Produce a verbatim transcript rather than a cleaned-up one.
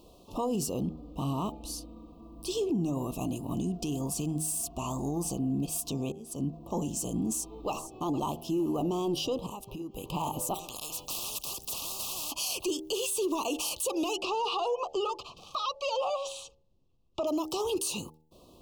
Poison, perhaps? Do you know of anyone who deals in spells and mysteries and poisons? Well, unlike you, a man should have pubic hair, so... The easy way to make her home look fabulous! But I'm not going to.